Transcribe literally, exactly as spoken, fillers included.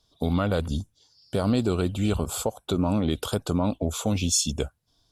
aux maladies permet de réduire fortement les traitements aux fongicides.